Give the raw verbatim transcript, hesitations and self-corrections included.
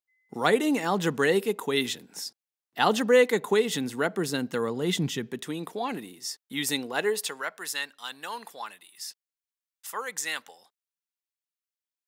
Writing algebraic equations. Algebraic equations represent the relationship between quantities, using letters to represent unknown quantities. For example,